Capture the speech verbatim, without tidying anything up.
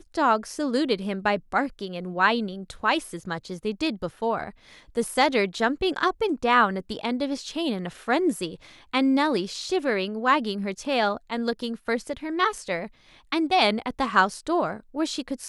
dogs saluted him by barking and whining twice as much as they did before, the setter jumping up and down at the end of his chain in a frenzy, and Nellie shivering, wagging her tail, and looking first at her master, and then at the house door, where she could